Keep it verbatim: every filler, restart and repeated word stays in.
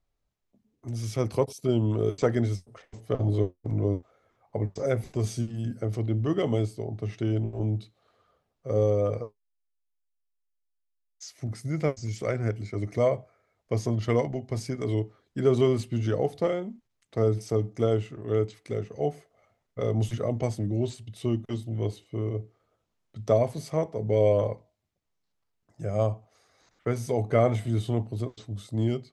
Es ist halt trotzdem, äh, ich sage ja nicht, dass sie bestraft werden sollen, weil, aber das ist einfach, dass sie einfach dem Bürgermeister unterstehen und äh, es funktioniert halt nicht so einheitlich. Also klar, was dann in Charlottenburg passiert, also jeder soll das Budget aufteilen, teilt es halt gleich, relativ gleich auf, äh, muss sich anpassen, wie groß das Bezirk ist und was für Bedarf es hat, aber ja, ich weiß jetzt auch gar nicht, wie das hundert Prozent funktioniert.